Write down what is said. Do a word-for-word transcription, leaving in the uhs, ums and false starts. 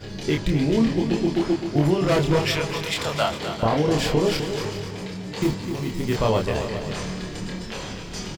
একটি মূল মুঘল রাজবংশের প্রতিষ্ঠাতা বাবরের ষোড়শ থেকে পাওয়া যায়।